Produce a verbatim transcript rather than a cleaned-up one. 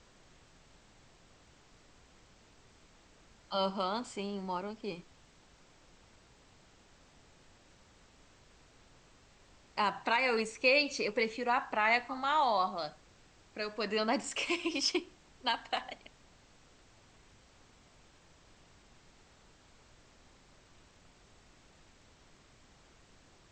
Aham, sim, moram aqui. A praia ou skate, eu prefiro a praia com uma orla, pra eu poder andar de skate na praia.